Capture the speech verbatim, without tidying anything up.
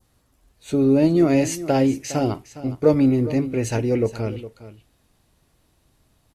Su dueño es Tai Sa, un prominente empresario local.